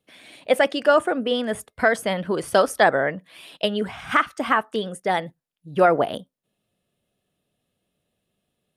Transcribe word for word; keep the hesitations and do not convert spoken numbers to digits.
It's like you go from being this person who is so stubborn and you have to have things done your way.